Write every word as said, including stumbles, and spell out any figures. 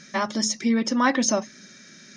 Apple is superior to Microsoft.